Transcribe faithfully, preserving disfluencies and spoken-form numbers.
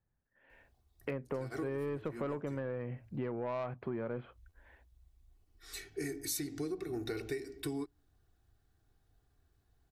Entonces claro, eso fue lo que me llevó a estudiar eso. Eh, sí, puedo preguntarte, tú